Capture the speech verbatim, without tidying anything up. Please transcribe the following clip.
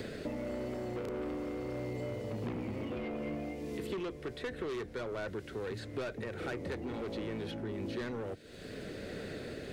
If you look particularly at Bell Laboratories, but at high technology industry in general,